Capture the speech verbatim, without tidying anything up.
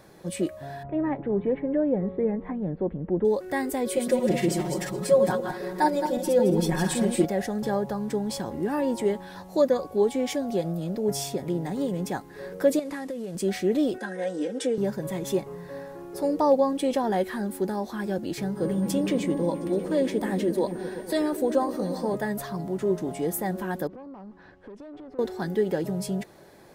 去。另外，主角陈哲远虽然参演作品不多，但在圈中也是小有成就的。当年凭借武侠剧《绝代双骄》当中小鱼儿一角，获得国剧盛典年度潜力男演员奖，可见他的演技实力，当然颜值也很在线。从曝光剧照来看，服道画要比《山河令》精致许多，不愧是大制作。虽然服装很厚，但藏不住主角散发的光芒，可见制作团队的用心。